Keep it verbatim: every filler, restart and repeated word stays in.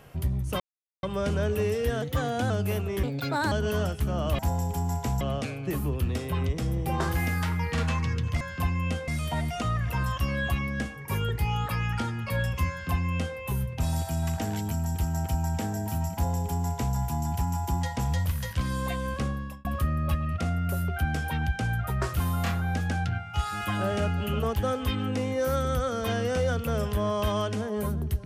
සමනලේ අතාගෙන පාර අසා තිබුණේ නොදන්නිය යන මානය